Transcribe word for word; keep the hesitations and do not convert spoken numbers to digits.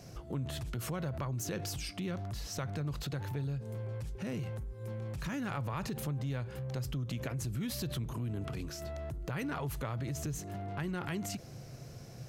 Und bevor der Baum selbst stirbt, sagt er noch zu der Quelle: Hey, keiner erwartet von dir, dass du die ganze Wüste zum Grünen bringst. Deine Aufgabe ist es, einer einzigen